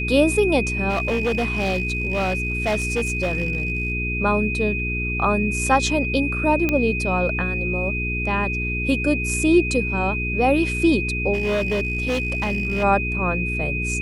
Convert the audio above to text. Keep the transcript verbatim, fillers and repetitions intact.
Gazing at her over the hedge was Festus Derriman, mounted on such an incredibly tall animal that he could see to her very feet over the thick and broad thorn fence.